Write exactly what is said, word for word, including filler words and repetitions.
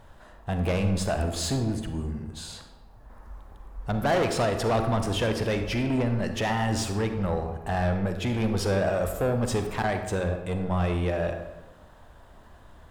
and games that have soothed wounds. I'm very excited to welcome onto the show today Julian Jazz Rignall. Um, Julian was a, a formative character in my uh,